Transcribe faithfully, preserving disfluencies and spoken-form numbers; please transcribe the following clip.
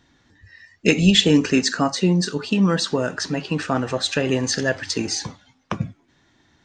It usually includes cartoons or humorous works making fun of Australian celebrities.